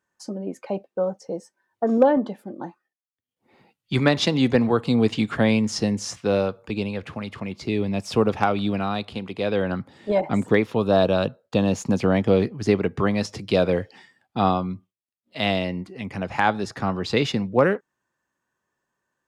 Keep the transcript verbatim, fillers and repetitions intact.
some of these capabilities and learn differently. You mentioned you've been working with Ukraine since the beginning of twenty twenty-two, and that's sort of how you and I came together. And I'm yes. I'm grateful that uh, Denis Nazarenko was able to bring us together um, and and kind of have this conversation. What are